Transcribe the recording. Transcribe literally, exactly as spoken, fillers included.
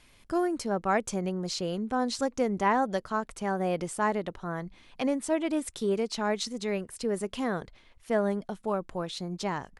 Going to a bartending machine, von Schlichten dialed the cocktail they had decided upon and inserted his key to charge the drinks to his account, filling a four-portion jug.